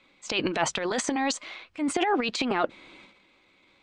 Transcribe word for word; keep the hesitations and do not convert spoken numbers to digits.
State Investor listeners, consider reaching out